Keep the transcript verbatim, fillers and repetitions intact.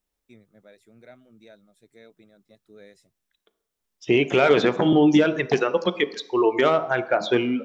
y me pareció un gran mundial. No sé qué opinión tienes tú de ese. Sí, claro, ese fue un mundial, empezando porque pues, Colombia alcanzó el,